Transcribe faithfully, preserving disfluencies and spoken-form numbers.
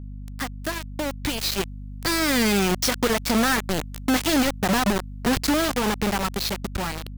hasa upishi. Mm, chakula cha nazi. Na hii ndio sababu watu wengi wanapenda mapishi ya kipwani.